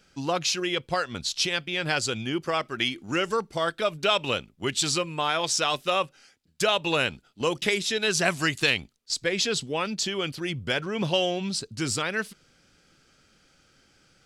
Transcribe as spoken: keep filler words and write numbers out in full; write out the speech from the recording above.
Luxury apartments. Champion has a new property, River Park of Dublin, which is a mile south of Dublin. Location is everything. Spacious one, two, and three bedroom homes. Designer